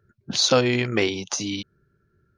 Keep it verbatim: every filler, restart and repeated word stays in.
須未至